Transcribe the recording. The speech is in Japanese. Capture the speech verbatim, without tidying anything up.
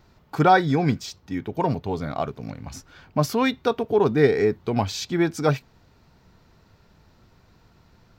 暗い夜道っていうところも当然あると思います。まあ、そういったところで、えーっとまあ、識別が